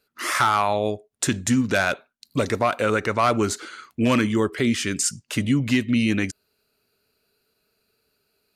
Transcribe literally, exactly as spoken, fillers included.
how to do that? Like if I like if I was one of your patients, can you give me an example